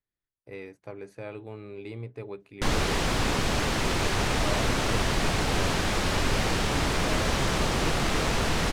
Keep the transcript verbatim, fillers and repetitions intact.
eh, establecer algún límite o equilibrio.